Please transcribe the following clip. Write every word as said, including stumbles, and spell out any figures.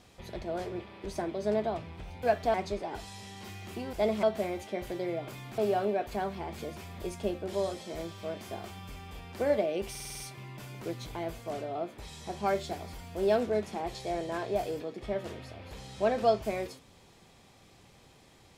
until it re resembles an adult. The reptile hatches out. Few then have parents care for their young. A young reptile hatches is capable of caring for itself. Bird eggs, which I have a photo of, have hard shells. When young birds hatch, they are not yet able to care for themselves. One or both parents